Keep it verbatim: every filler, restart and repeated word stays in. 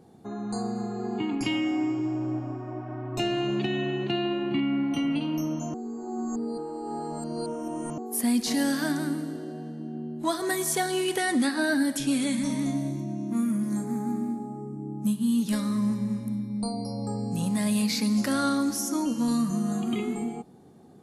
在这我们相遇的那天，嗯，你用你那眼神告诉我，